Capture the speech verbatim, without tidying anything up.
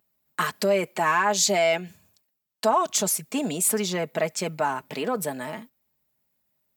A to je tá, že to, čo si ty myslíš, že je pre teba prirodzené,